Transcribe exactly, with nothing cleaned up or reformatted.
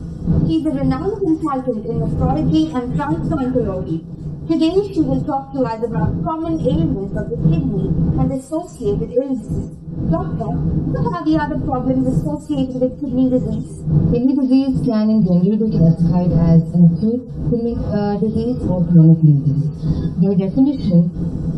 She's a renowned consultant in nephrology and transplantology. Today, she will talk to us about common ailments of the kidney and associated illnesses. Doctor, what are the other problems associated with kidney disease? Kidney disease can in general be classified as acute kidney uh, disease or chronic kidney disease. By definition,